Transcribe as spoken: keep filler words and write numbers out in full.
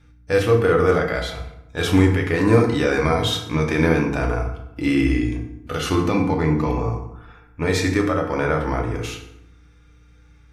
Es lo peor de la casa. Es muy pequeño y además no tiene ventana y resulta un poco incómodo. No hay sitio para poner armarios.